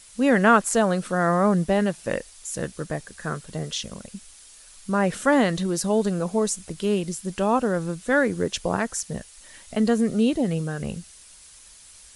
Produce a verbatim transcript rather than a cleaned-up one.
"We are not selling for our own benefit," said Rebecca confidentially. "My friend who is holding the horse at the gate is the daughter of a very rich blacksmith, and doesn't need any money."